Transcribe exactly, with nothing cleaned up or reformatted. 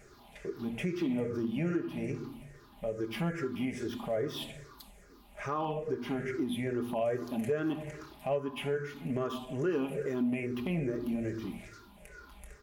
the teaching of the unity of the Church of Jesus Christ, how the church is unified, and then how the church must live and maintain that unity.